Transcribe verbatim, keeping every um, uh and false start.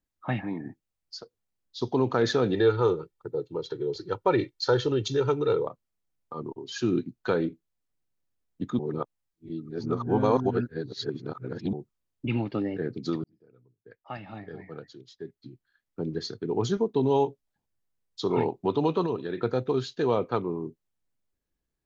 はいはいはい。さそこの会社はにねんはん働きましたけど、やっぱり最初のいちねんはんぐらいは、あの、週いっかい行くようないいんです。うなんか、この場はごめんーん。ね、しながら、今、リモートで。えっと、ズームみたいなもので、はいはいえーはいはい。お話をしてっていう感じでしたけど、お仕事の、そはい。の、もともとのやり方としては、多分、